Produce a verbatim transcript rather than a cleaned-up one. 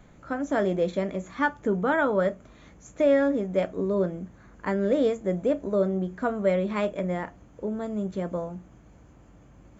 consolidation is helped to borrower still his debt loan, unless the debt loan become very high and unmanageable.